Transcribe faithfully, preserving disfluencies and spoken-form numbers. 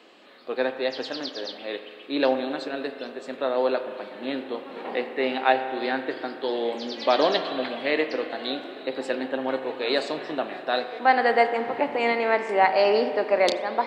porque es la actividad especialmente de mujeres. Y la Unión Nacional de Estudiantes siempre ha dado el acompañamiento este, a estudiantes, tanto varones como mujeres, pero también especialmente a las mujeres, porque ellas son fundamentales. Bueno, desde el tiempo que estoy en la universidad he visto que realizan bastante